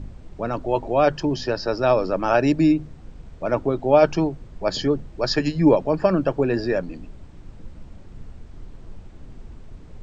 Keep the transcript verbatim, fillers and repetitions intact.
wanakuwako watu siasa zao za magharibi, wanakuweko watu wasio wasiojijua. Kwa mfano nitakuelezea mimi.